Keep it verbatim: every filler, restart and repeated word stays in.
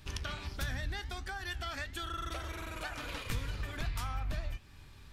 पहने तो करता है चुर्र